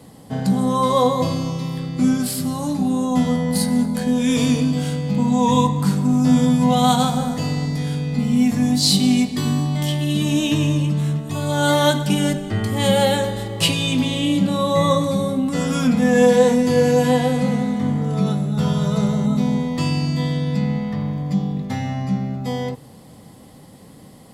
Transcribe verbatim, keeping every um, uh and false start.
嘘をつく僕は水しぶきあげて君の胸へ